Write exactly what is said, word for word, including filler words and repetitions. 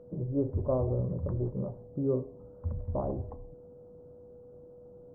Здесь указан, это будет у нас pure файл.